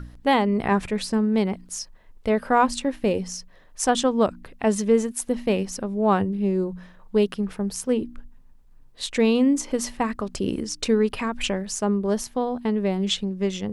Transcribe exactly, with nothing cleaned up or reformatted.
Then, after some minutes, there crossed her face such a look as visits the face of one who, waking from sleep, strains his faculties to recapture some blissful and vanishing vision.